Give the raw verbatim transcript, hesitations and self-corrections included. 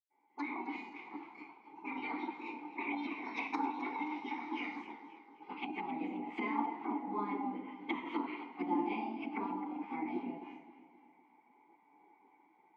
Okay, so we're using the cell for one dot five without any problem or issues.